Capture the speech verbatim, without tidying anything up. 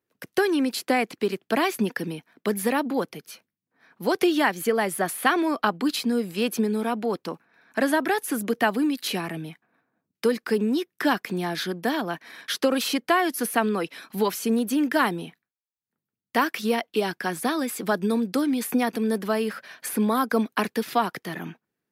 Кто не мечтает перед праздниками подзаработать? Вот и я взялась за самую обычную ведьмину работу — разобраться с бытовыми чарами. Только никак не ожидала, что рассчитаются со мной вовсе не деньгами. Так я и оказалась в одном доме, снятом на двоих, с магом-артефактором.